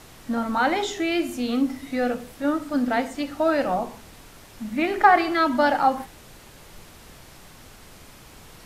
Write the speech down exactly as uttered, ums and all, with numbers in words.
Normale Schuhe sind für fünfunddreißig Euro. Will Karina aber auf